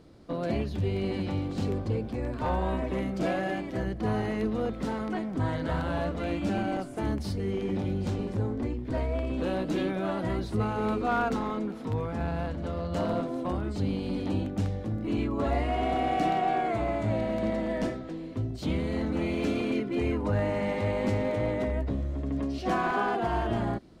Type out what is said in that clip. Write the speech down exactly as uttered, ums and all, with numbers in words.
Always be, she'll take your heart, hoping that the day would come when I wake up and see she's only playing the girl whose love I longed for had no love for me. Beware, Jimmy, beware.